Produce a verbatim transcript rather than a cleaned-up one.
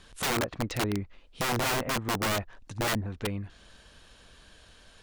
For let me tell you, he is known everywhere that men have been.